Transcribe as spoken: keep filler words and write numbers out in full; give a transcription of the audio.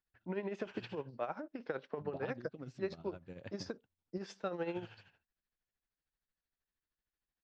No início eu fiquei tipo, Barbie, cara? Tipo, a boneca? Barbie? Como assim, e aí, tipo, Barbie? É. isso, isso também.